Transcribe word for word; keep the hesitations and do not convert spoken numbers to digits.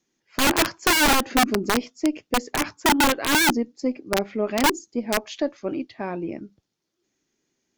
Von achtzehnhundertfünfundsechzig bis achtzehnhunderteinundsiebzig war Florenz die Hauptstadt von Italien.